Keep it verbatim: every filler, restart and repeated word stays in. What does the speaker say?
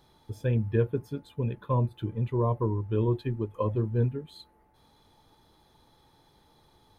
the same deficits when it comes to interoperability with other vendors?